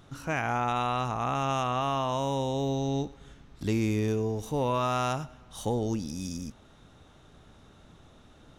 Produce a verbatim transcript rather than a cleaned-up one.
好榴花后裔。